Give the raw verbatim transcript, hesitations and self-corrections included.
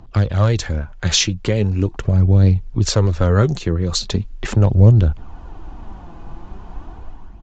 I eyed her as she again looked my way with some of her own curiosity, if not wonder.